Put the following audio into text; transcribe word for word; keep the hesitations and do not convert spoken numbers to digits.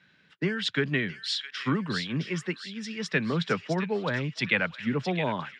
There's good news. TruGreen is the easiest and most affordable way to get a beautiful lawn.